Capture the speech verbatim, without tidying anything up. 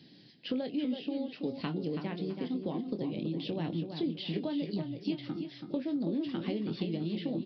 除了运输、储藏、油价这些非常广谱的原因之外，我们最直观的养鸡场或者说农场还有哪些原因是我们